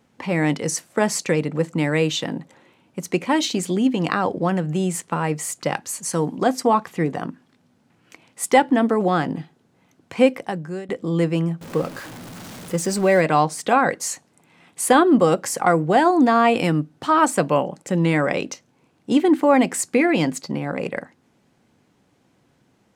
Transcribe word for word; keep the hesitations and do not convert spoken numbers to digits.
parent is frustrated with narration, it's because she's leaving out one of these five steps. So let's walk through them. Step number one, pick a good living book. This is where it all starts. Some books are well nigh impossible to narrate, even for an experienced narrator.